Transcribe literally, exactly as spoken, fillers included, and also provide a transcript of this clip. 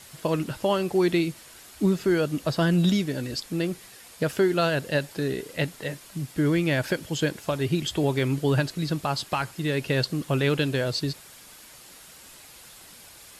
får, får en god idé, udfører den, og så er han lige ved næsten, ikke? Jeg føler, at, at, at, at Bøving er fem procent fra det helt store gennembrud. Han skal ligesom bare sparke de der i kassen og lave den der assist.